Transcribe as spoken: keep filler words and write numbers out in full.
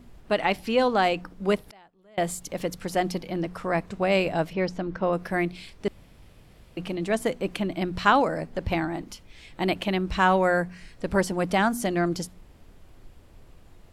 But I feel like with that list, if it's presented in the correct way of here's some co-occurring, that we can address it, it can empower the parent, and it can empower the person with Down syndrome to